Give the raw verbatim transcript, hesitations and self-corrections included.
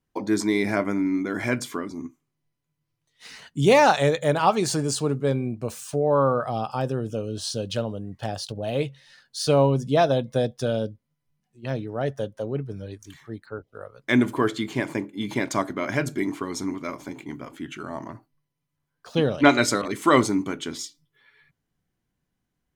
Disney having their heads frozen. Yeah, and, and obviously this would have been before uh, either of those uh, gentlemen passed away. So yeah, that that uh, yeah, you're right. That that would have been the, the precursor of it. And of course, you can't think you can't talk about heads being frozen without thinking about Futurama. Clearly, not necessarily frozen, but just